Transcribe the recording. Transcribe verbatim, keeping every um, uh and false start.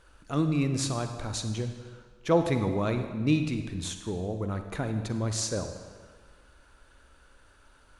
Only inside passenger, jolting away knee-deep in straw when I came to myself.